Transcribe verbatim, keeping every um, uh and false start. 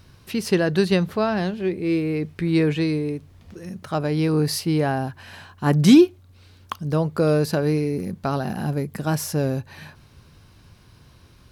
Puis c'est la deuxième fois, hein, je, et puis euh, j'ai travaillé aussi à, à Die, donc euh, ça avait, par la, avec grâce... Euh,